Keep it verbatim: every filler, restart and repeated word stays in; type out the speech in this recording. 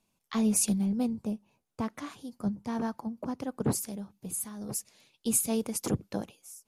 Adicionalmente, Takagi contaba con cuatro cruceros pesados y seis destructores.